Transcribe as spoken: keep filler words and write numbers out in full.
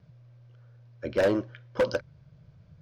Again, put the